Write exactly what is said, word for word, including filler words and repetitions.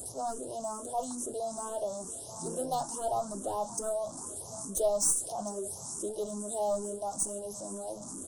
from, you know, petty you for doing that, or give them that pat on the back. Don't just kind of think it in your head and not say anything. Like,